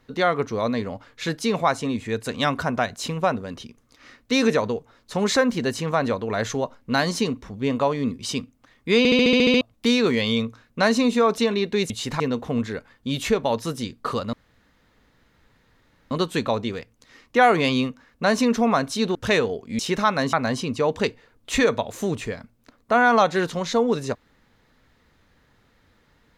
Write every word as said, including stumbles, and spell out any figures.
第二个主要内容是进化心理学怎样看待侵犯的问题。第一个角度，从身体的侵犯角度来说，男性普遍高于女性。原因，第一个原因，男性需要建立对其他性的控制，以确保自己可能的最高地位。第二个原因，男性充满嫉妒配偶与其他男性男性交配，确保父权。当然了，这是从生物的角